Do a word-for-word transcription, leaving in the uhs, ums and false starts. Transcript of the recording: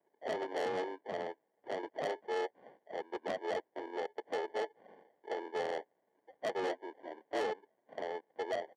all in all, uh, kind of council uh, did not like the uh, proposal, and uh, other agencies did. Uh, the last